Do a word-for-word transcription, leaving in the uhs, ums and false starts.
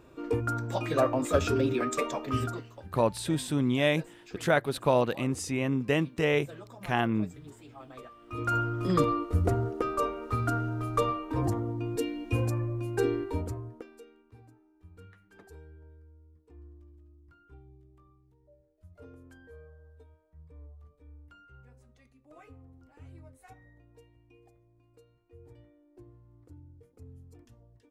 popular on social media and TikTok, and he's a good cook. Called Susunye. The track was called Enciendente Can. Mm.